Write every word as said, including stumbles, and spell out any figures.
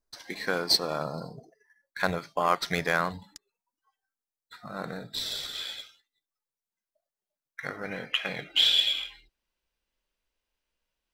because uh, kind of bogs me down. Planets, governor types.